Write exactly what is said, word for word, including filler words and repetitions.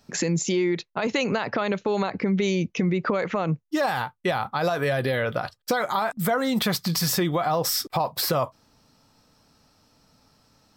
ensued. I think that kind of format can be can be quite fun. Yeah, yeah, I like the idea of that. So I'm very interested to see what else pops up.